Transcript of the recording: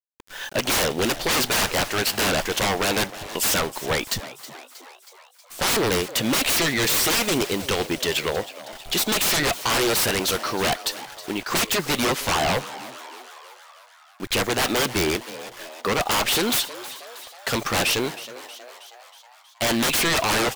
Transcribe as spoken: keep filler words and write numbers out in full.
Again, when it plays back after it's done, after it's all rendered, it'll sound great. Finally, to make sure you're saving in Dolby Digital, just make sure your audio settings are correct. When you create your video file, whichever that may be, go to Options, Compression, and make sure your audio